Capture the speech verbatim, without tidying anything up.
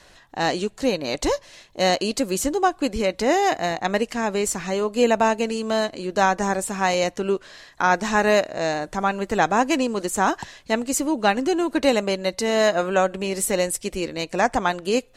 යුක්‍රේනයට ඊට විසඳුමක් විදිහට ඇමරිකාවේ සහයෝගය ලබා ගැනීම යුද ආධාර සහාය ඇතුළු ආධාර තමන් වෙත ලබා ගැනීම උදෙසා යම් කිසි වූ ගනුදෙනුවකට එළඹෙන්නට ව්ලාඩිමීර් සෙලෙන්ස්කි තීරණය කළා. තමන්ගේ